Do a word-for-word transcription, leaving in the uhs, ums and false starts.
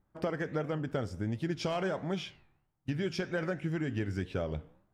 hareketlerden bir tanesi de. Nick'ini çağrı yapmış. Gidiyor chatlerden küfür yiyor gerizekalı.